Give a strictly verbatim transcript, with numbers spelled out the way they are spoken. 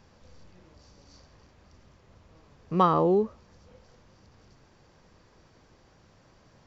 мау